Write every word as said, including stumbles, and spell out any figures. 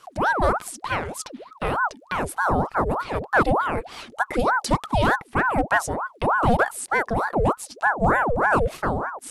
Three months passed, and as though we had ordinary, the queen took the egg from her bosom and made it snugly amidst the warm red folds.